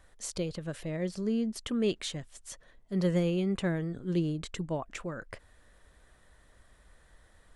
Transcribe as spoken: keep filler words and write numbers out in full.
state of affairs leads to makeshifts, and they in turn lead to botch work.